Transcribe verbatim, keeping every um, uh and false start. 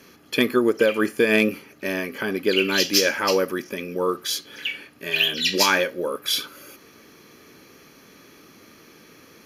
tinker with everything and kind of get an idea how everything works and why it works.